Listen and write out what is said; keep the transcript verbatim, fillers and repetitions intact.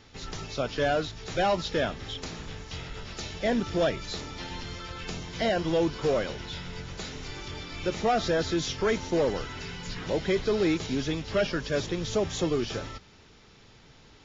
such as valve stems, end plates, and load coils. The process is straightforward. Locate the leak using pressure testing soap solution.